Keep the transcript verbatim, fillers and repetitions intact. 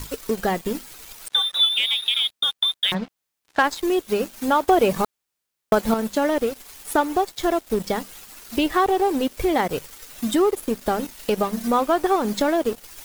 उगादी काश्मीर रे नवरेह बध अंचल रे संवत्सर पूजा बिहार रो मिथिला रे जुड़ शीतल एवं मगध अंचल रे